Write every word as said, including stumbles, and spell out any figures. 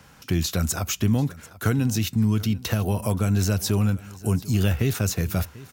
Stillstandsabstimmung können sich nur die Terrororganisationen und ihre Helfershelfer